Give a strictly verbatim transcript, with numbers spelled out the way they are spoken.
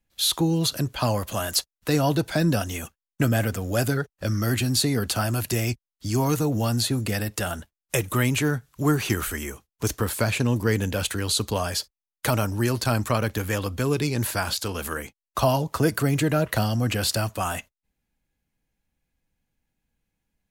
Schools and power plants, they all depend on you. No matter the weather, emergency, or time of day, you're the ones who get it done. At Grainger, we're here for you with professional-grade industrial supplies. Count on real-time product availability and fast delivery. Call, click Grainger dot com, or just stop by.